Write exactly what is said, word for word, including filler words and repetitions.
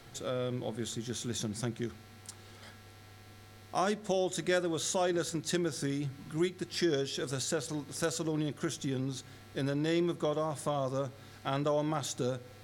Um, obviously, just listen. Thank you. I, Paul, together with Silas and Timothy, greet the church of the Thessalonian Christians in the name of God our Father and our Master,